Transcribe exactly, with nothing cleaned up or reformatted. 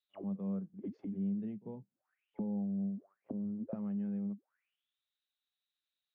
motor bicilíndrico con un tamaño de unos